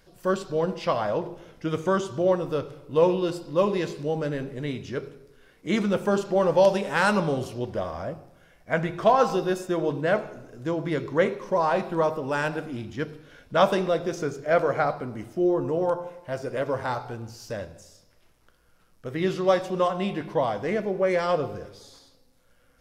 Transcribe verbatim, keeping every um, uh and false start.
firstborn child, to the firstborn of the lowliest, lowliest woman in, in Egypt. Even the firstborn of all the animals will die. And because of this, there will never, there will be a great cry throughout the land of Egypt. Nothing like this has ever happened before, nor has it ever happened since. But the Israelites will not need to cry. They have a way out of this.